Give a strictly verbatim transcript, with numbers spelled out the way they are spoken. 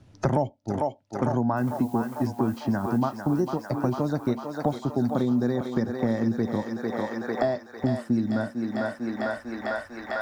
troppo, troppo romantico e sdolcinato, ma come detto è qualcosa che posso comprendere perché, ripeto, è un film